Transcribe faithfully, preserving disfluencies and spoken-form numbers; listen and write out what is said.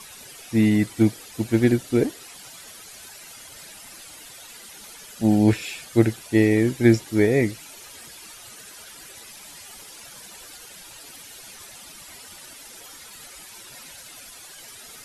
Sí, ¿tú, tú prefieres tu ex? Ush, ¿por qué? Pero es tu ex.